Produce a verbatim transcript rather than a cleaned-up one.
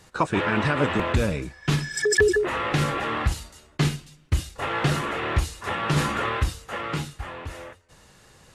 coffee and have a good day.